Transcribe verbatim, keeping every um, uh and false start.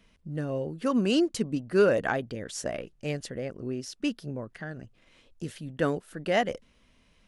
"No, you'll mean to be good, I dare say," answered Aunt Louise, speaking more kindly, "if you don't forget it."